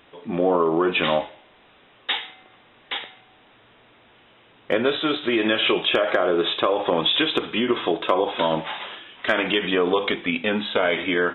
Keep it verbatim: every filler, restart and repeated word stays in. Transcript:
more original. And this is the initial check out of this telephone. It's just a beautiful telephone. Kind of give you a look at the inside here.